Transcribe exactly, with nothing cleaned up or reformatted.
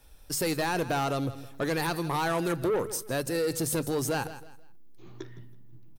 say that about them are going to have them higher on their boards. That's, it's as simple as that.